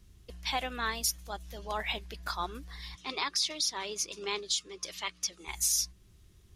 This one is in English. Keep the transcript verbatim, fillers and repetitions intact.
epitomized what the war had become, an exercise in management effectiveness.